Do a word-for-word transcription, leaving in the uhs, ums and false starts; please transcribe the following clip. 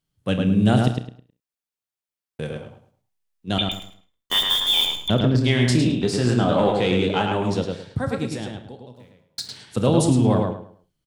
but nothing, nothing, nothing is guaranteed. This isn't a, okay, I know he's a perfect example. Okay. For those who are